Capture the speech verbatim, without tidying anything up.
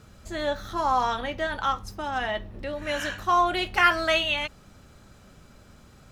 ซื้อของได้เดินออกซฟอร์ดดูมิวสิคอลด้วยกันอะไรเงี้ย